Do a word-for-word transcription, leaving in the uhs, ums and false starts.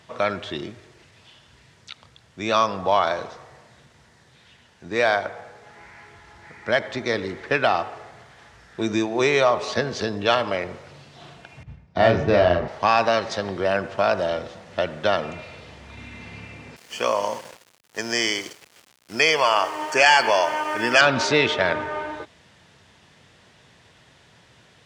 country, the young boys, they are practically fed up with the way of sense enjoyment as their fathers and grandfathers had done. So, in the name of Tyaga, renunciation,